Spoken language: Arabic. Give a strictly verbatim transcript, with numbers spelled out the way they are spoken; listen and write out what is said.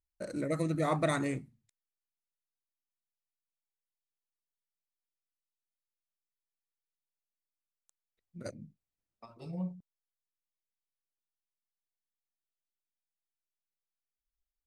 الرقم ده بيعبر عن ايه؟